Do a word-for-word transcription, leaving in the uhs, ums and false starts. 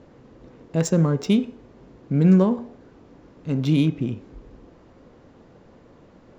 S M R T, MINLAW, and G E P.